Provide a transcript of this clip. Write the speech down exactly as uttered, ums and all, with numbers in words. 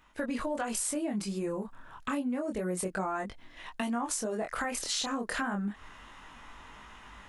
For behold, I say unto you, I know there is a God, and also that Christ shall come.